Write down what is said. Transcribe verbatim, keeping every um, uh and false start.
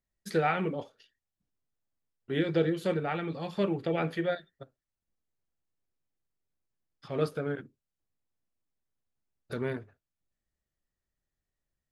للعالم الاخر، بيقدر يوصل للعالم الاخر. وطبعا في بقى. خلاص تمام. تمام.